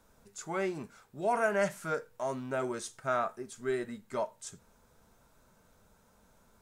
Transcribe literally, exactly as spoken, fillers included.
Between. What an effort on Noah's part it's really got to